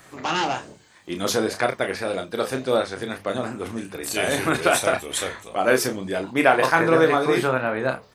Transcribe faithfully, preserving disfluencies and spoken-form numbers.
Para nada. Y no se descarta que sea delantero centro de la selección española en dos mil treinta. Sí, ¿eh? Sí, exacto, exacto. Para ese mundial. Mira, Alejandro de Madrid. De Navidad.